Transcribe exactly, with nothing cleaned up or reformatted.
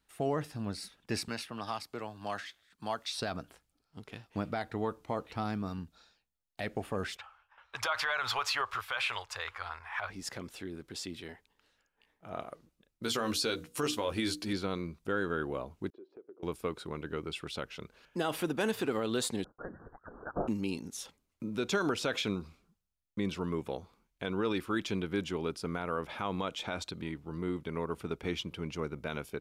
fourth and was dismissed from the hospital March March seventh. Okay. Went back to work part-time um, April first. Doctor Adams, what's your professional take on how he's come through the procedure? Uh, Mister Armstead, first of all, he's he's done very, very well, which is typical of folks who undergo this resection. Now, for the benefit of our listeners, what it means? The term resection means removal. And really, for each individual, it's a matter of how much has to be removed in order for the patient to enjoy the benefit.